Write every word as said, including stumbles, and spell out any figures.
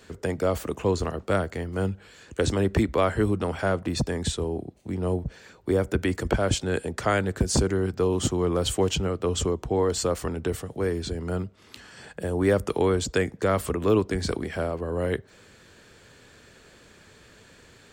Thank God for the clothes on our back, amen. There's many people out here who don't have these things, so we know we have to be compassionate and kind to consider those who are less fortunate or those who are poor or suffering in different ways, amen. And we have to always thank God for the little things that we have, all right?